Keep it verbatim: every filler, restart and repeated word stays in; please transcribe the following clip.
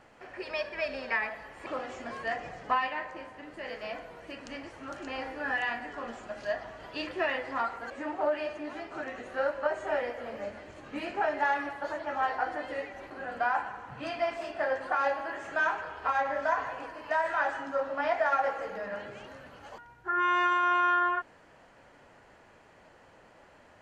Kıymetli veliler konuşması, bayrak teslim töreni, sekizinci sınıf mezun öğrenci konuşması, ilköğretim haftası, Cumhuriyetimizin kurucusu, baş öğretmenimiz, Büyük Önder Mustafa Kemal Atatürk huzurunda bir dakikalık saygı duruşuna, ardından İstiklal Marşı'nızı okumaya davet ediyorum.